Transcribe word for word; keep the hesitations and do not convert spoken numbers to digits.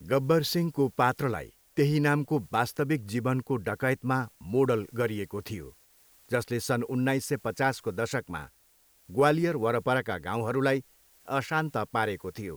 गब्बर सिंहको पात्रलाई त्यही नामको वास्तविक जीवनको डकैतमा मोडल गरिएको थियो, जसले सन् उन्नाइस सय पचासको दशकमा ग्वालियर वरपरका गाउँहरूलाई अशान्त पारेको थियो।